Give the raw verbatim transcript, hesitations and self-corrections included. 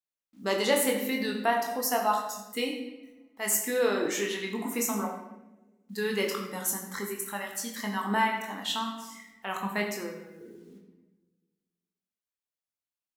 bah déjà c'est le fait de pas trop savoir qui t'es, parce que euh, je, j'avais beaucoup fait semblant de, d'être une personne très extravertie, très normale, très machin, alors qu'en fait euh,